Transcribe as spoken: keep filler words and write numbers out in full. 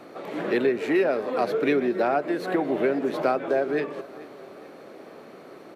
eleger as prioridades que o governo do Estado deve